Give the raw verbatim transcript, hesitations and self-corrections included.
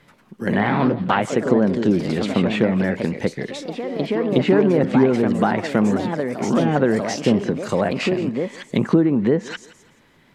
renowned bicycle enthusiast from the show American Pickers. He showed me a few of his bikes from his rather extensive collection, including this